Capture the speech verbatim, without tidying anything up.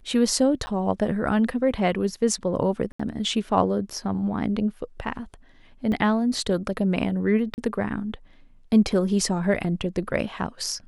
She was so tall that her uncovered head was visible over them as she followed some winding footpath, and Alan stood like a man rooted to the ground until he saw her enter the grey house.